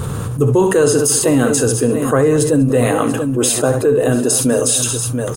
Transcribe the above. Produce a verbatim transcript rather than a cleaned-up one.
The book as it stands has been praised and damned, respected and dismissed.